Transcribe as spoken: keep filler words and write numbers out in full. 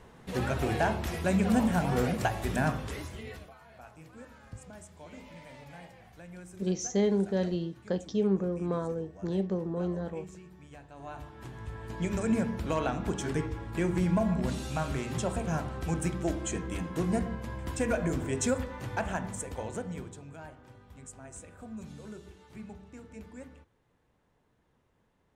từ các đối tác là những ngân hàng lớn tại Việt Nam. Và tiên quyết Smice có được như ngày hôm nay là nhờ sự Ресен Гали, каким был малый, не был мой народ. Những nỗi niềm, lo lắng của Chủ tịch đều vì mong muốn mang đến cho khách hàng một dịch vụ chuyển tiền tốt nhất. Trên đoạn đường phía trước, ắt hẳn sẽ có rất nhiều chông gai, nhưng Smice sẽ không ngừng nỗ lực vì mục tiêu tiên quyết